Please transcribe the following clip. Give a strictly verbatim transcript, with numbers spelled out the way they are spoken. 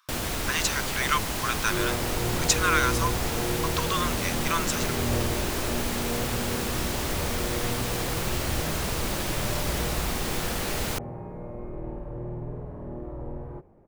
만약에 제가 길을 잃어버렸다면 그 채널에 가서 떠도는 게 이런 사실을